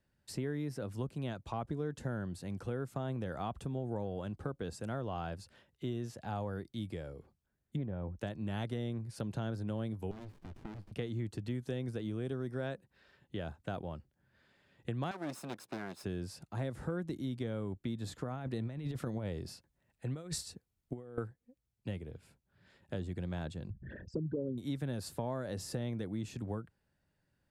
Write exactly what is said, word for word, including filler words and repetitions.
series of looking at popular terms and clarifying their optimal role and purpose in our lives is our ego. You know, that nagging, sometimes annoying voice get you to do things that you later regret. Yeah, that one. In my recent experiences, I have heard the ego be described in many different ways, and most were negative, as you can imagine. Some going even as far as saying that we should work